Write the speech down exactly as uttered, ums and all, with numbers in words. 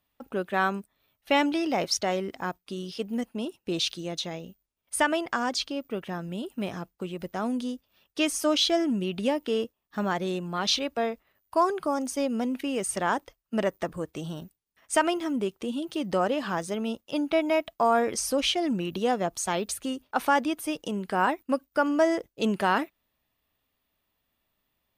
Programme family life style آپ کی خدمت میں پیش کیا جائے۔ سامعین، آج کے پروگرام میں میں آپ کو یہ بتاؤں گی کہ سوشل میڈیا کے ہمارے معاشرے پر کون کون سے منفی اثرات مرتب ہوتے ہیں۔ سامعین، ہم دیکھتے ہیں کہ دور حاضر میں انٹرنیٹ اور سوشل میڈیا ویب سائٹس کی افادیت سے انکار مکمل انکار